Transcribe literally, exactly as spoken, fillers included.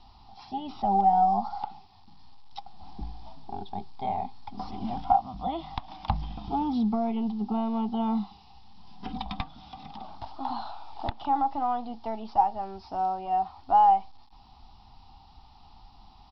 see so well. Oh, it's right there. You can see her probably. I'm just buried into the glam right there. The camera can only do thirty seconds, so yeah, bye.